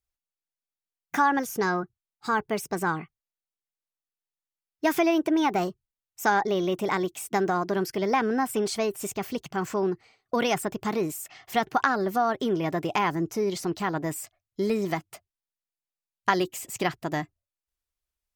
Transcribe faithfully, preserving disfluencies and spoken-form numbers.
Carmel Snow, Harper's Bazaar. Jag följer inte med dig, sa Lily till Alix den dag då de skulle lämna sin schweiziska flickpension och resa till Paris för att på allvar inleda det äventyr som kallades livet. Alix skrattade.